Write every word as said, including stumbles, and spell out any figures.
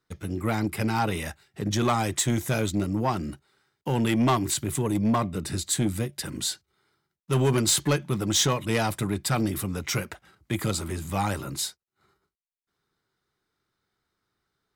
in Gran Canaria in July two thousand one, only months before he murdered his two victims. The woman split with him shortly after returning from the trip because of his violence.